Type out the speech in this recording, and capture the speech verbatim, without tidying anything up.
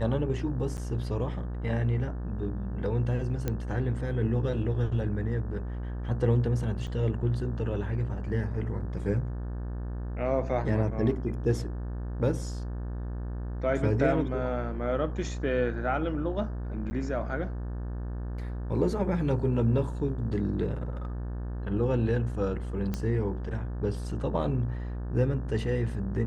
يعني انا بشوف بس بصراحة يعني لا ب... لو انت عايز مثلا تتعلم فعلا اللغة اللغة الألمانية ب... حتى لو انت مثلا هتشتغل كول سنتر ولا حاجة فهتلاقيها حلوة، انت فاهم؟ اه يعني فاهمك هتخليك اه. تكتسب بس. طيب انت فدي انا بصراحة. ما ما جربتش ت- تتعلم اللغة انجليزي او حاجة؟ والله صعب، احنا كنا بناخد ال- اللغة اللي هي الف... الفرنسية وبتاع، بس طبعا زي ما انت شايف الدنيا